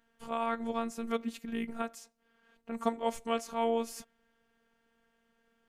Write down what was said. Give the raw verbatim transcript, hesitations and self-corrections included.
fragen, woran es denn wirklich gelegen hat, dann kommt oftmals raus,